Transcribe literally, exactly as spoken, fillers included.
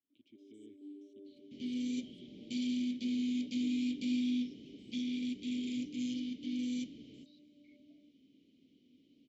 kicsit